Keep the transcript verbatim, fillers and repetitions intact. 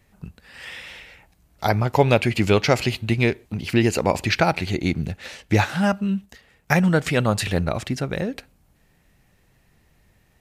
Einmal kommen natürlich die wirtschaftlichen Dinge, und ich will jetzt aber auf die staatliche Ebene. Wir haben hundertvierundneunzig Länder auf dieser Welt.